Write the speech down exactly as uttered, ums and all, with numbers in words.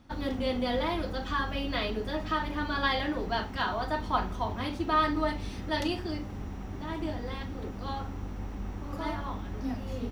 เงินเดือนเดือนแรกหนูจะพาไปไหนหนูจะพาไปทำอะไรแล้วหนูแบบกะว่าจะผ่อนของให้ที่บ้านด้วยแล้วนี่คือได้เดือนแรกหนูก็ได้ออก